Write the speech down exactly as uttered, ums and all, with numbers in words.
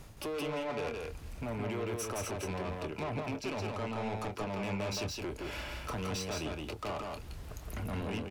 と今まで、まあ、無料で使わせてもらってる、まあ、もちろん他の方のメンバーシップ加入したりとかあの